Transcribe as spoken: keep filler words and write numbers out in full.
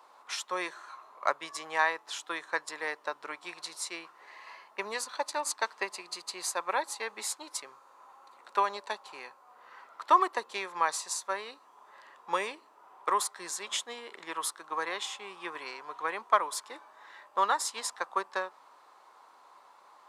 что их объединяет, что их отделяет от других детей. И мне захотелось как-то этих детей собрать и объяснить им, кто они такие. Кто мы такие в массе своей? Мы русскоязычные или русскоговорящие евреи. Мы говорим по-русски, но у нас есть какой-то